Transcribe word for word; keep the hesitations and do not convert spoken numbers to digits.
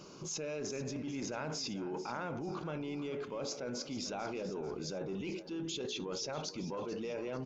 Chce sensibilizaciju a wukmanjenje chwostanskich zarjadow za delikty přećiwo serbskim wobydlerjam